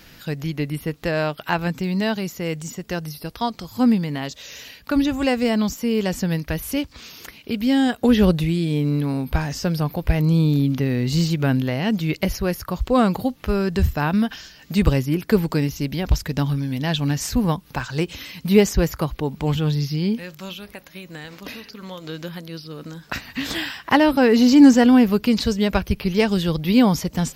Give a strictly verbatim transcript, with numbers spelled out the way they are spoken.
Mercredi de dix-sept heures à vingt et une heures et c'est dix-sept heures dix-huit heures trente, remue ménage. Comme je vous l'avais annoncé la semaine passée, eh bien aujourd'hui nous sommes en compagnie de Gigi Bandler du S O S Corpo, un groupe de femmes du Brésil que vous connaissez bien parce que dans Remue Ménage on a souvent parlé du S O S Corpo. Bonjour Gigi. Euh, bonjour Catherine, bonjour tout le monde de Radio Zone. Alors Gigi, nous allons évoquer une chose bien particulière aujourd'hui. On s'est installé